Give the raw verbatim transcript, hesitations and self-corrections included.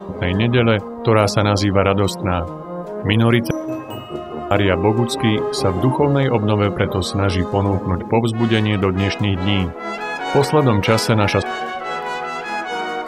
aj nedele, ktorá sa nazýva radostná. Minorita Mária Bogucký sa v duchovnej obnove preto snaží ponúknuť povzbudenie do dnešných dní. V poslednom čase naša